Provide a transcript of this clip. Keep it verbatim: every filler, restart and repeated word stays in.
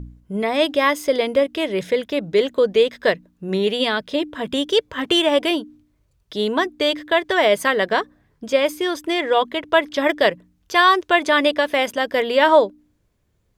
नए gas cylinder के refill के बिल को देखकर मेरी आँखें फटी की फटी रह गईं। कीमत देखकर तो ऐसा लगा जैसे उसने रॉकेट पर चढ़कर चाँद पर जाने का फैसला कर लिया हो!